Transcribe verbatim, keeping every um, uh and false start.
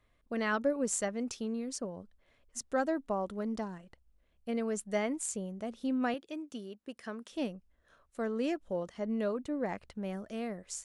When Albert was seventeen years old, his brother Baldwin died, and it was then seen that he might indeed become king, for Leopold had no direct male heirs.